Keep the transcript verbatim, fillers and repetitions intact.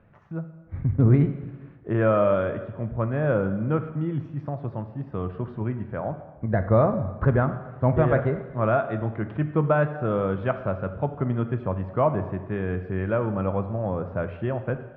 Oui. Et, euh, et qui comprenait euh, neuf mille six cent soixante-six euh, chauves-souris différentes. D'accord, très bien, ça en fait et, un paquet. Euh, voilà, et donc CryptoBats euh, gère sa, sa propre communauté sur Discord, et c'était, c'est là où malheureusement euh, ça a chié en fait.